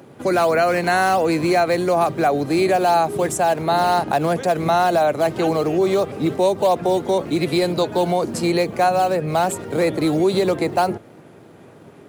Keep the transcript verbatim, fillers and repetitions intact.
Colaborador en nada, hoy día verlos aplaudir a las Fuerzas Armadas, a nuestra Armada, la verdad es que es un orgullo y poco a poco ir viendo cómo Chile cada vez más retribuye lo que tanto